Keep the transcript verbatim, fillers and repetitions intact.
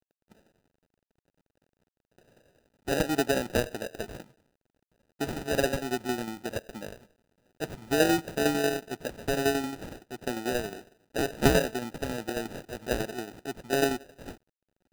That would have been precedent for them. This is what I wanted to do when you get up tonight. It's very clear, it's a phrase, it's a word. That's what I've been trying to do, that it is. It's very